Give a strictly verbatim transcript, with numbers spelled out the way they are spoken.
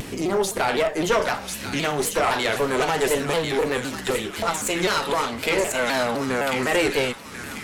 in Australia e gioca in Australia con la maglia del Melbourne Victory. Ha segnato anche uh, un, una rete